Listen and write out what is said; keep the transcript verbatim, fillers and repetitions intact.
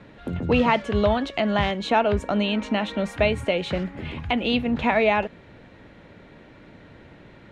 We had to launch and land shuttles on the International Space Station and even carry out